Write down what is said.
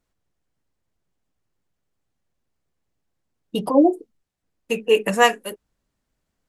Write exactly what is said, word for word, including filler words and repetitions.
¿Y cuál es? que- que- o sea,